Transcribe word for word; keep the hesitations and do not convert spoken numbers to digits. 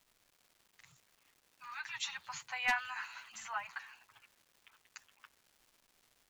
Выключили постоянно. Дизлайк.